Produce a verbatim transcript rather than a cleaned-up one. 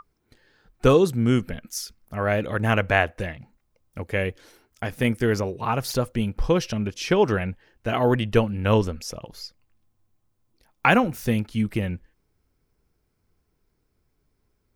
Those movements, all right, are not a bad thing, okay? I think there is a lot of stuff being pushed onto children that already don't know themselves. I don't think you can